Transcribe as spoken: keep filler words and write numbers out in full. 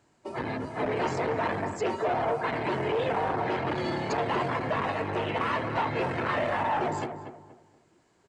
Tirando mis manos.